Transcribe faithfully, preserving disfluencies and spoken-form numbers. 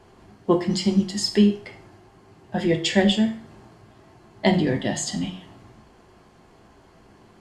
will continue to speak of your treasure and your destiny.